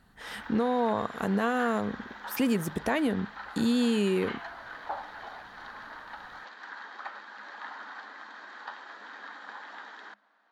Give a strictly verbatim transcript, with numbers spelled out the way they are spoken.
но она следит за питанием и